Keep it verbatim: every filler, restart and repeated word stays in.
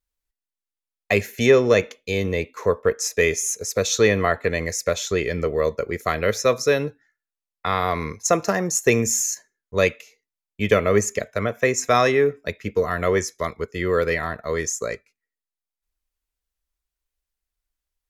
I feel like in a corporate space, especially in marketing, especially in the world that we find ourselves in, um, sometimes things like you don't always get them at face value. Like people aren't always blunt with you, or they aren't always like